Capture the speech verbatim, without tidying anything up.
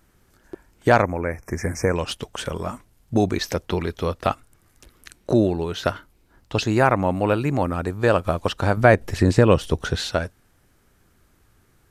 Jarmo Lehtisen selostuksella Bubista tuli tuota kuuluisa. Tosi Jarmo on mulle limonaadin velkaa, koska hän väitti siinä selostuksessa, että